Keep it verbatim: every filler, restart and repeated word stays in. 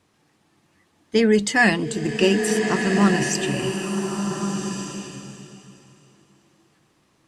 They return to the gates of the monastery.